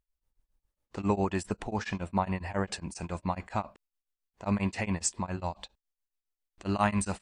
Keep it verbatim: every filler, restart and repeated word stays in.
The Lord is the portion of mine inheritance and of my cup. Thou maintainest my lot. The lines are